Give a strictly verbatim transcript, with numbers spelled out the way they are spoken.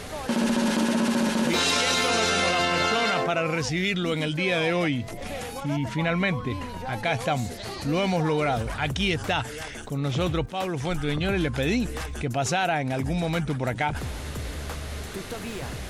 Para recibirlo en el día de hoy. Y finalmente, acá estamos, lo hemos logrado. Aquí está con nosotros Pablo Fuentes. Señores, le pedí que pasara en algún momento por acá.